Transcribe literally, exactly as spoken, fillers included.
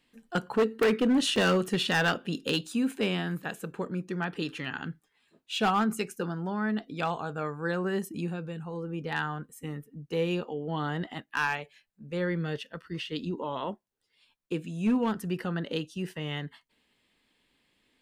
A quick break in the show to shout out the A Q fans that support me through my Patreon. Sean, Sixto, and Lauren, y'all are the realest. You have been holding me down since day one, and I very much appreciate you all. If you want to become an A Q fan,